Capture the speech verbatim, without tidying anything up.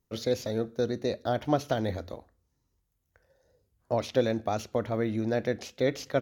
વર્ષે સંયુક્ત રીતે આઠમા સ્થાને હતો. ઓસ્ટ્રેલિયન પાસપોર્ટ હવે યુનાઇટેડ સ્ટેટ્સ